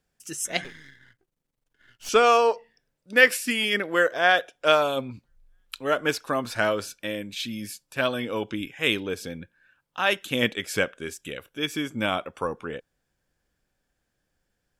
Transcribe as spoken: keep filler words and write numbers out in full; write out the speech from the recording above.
to say. So next scene, we're at um, we're at Miss Crump's house, and she's telling Opie, "Hey, listen, I can't accept this gift. This is not appropriate."